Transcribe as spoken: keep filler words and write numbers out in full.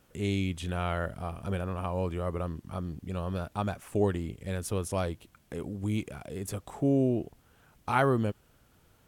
age and our, uh, I mean, I don't know how old you are, but I'm, I'm, you know, I'm at, I'm at forty. And so it's like we, it's a cool, I remember